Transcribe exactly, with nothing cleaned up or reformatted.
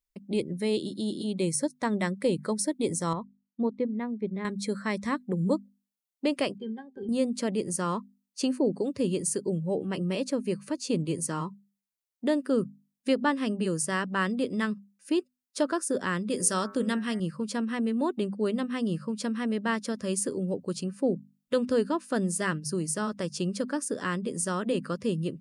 Điện vê i i i đề xuất tăng đáng kể công suất điện gió, một tiềm năng Việt Nam chưa khai thác đúng mức. Bên cạnh tiềm năng tự nhiên cho điện gió, chính phủ cũng thể hiện sự ủng hộ mạnh mẽ cho việc phát triển điện gió. Đơn cử, việc ban hành biểu giá bán điện năng (ép i tê) cho các dự án điện gió từ năm hai nghìn không trăm hai mươi mốt đến cuối năm hai nghìn không trăm hai mươi ba cho thấy sự ủng hộ của chính phủ, đồng thời góp phần giảm rủi ro tài chính cho các dự án điện gió để có thể nghiệm